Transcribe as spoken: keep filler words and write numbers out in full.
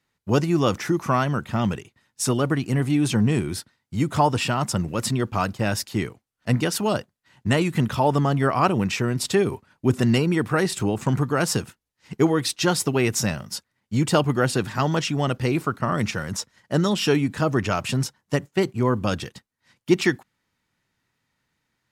Whether you love true crime or comedy, celebrity interviews or news, you call the shots on what's in your podcast queue. And guess what? Now you can call them on your auto insurance too with the Name Your Price tool from Progressive. It works just the way it sounds. You tell Progressive how much you want to pay for car insurance, and they'll show you coverage options that fit your budget. Get your